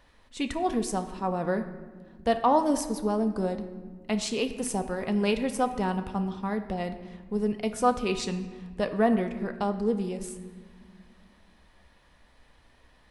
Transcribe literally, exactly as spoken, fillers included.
She told herself, however, that all this was well and good, and she ate the supper and laid herself down upon the hard bed with an exaltation that rendered her oblivious